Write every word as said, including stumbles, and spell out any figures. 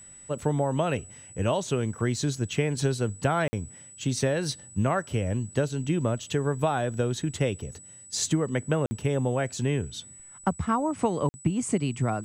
for more money. It also increases the chances of dying. She says Narcan doesn't do much to revive those who take it. Stuart McMillan, K M O X News. A powerful obesity drug